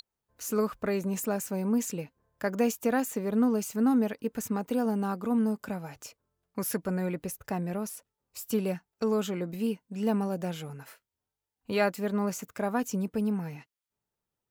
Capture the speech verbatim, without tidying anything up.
Вслух произнесла свои мысли, когда с террасы вернулась в номер и посмотрела на огромную кровать, усыпанную лепестками роз в стиле «Ложе любви для молодоженов». Я отвернулась от кровати, не понимая,